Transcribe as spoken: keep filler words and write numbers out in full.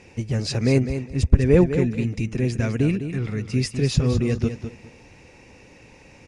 El llançament es preveu que el vint-i-tres d'abril el registre s'hauria tot.